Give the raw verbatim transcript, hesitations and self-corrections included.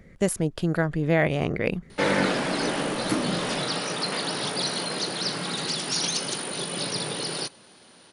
This made King Grumpy very angry.